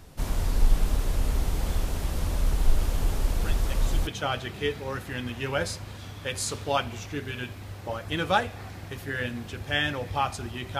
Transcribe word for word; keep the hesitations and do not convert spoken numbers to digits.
Supercharger kit, or if you're in the U S, it's supplied and distributed by Innovate. If you're in Japan or parts of the U K,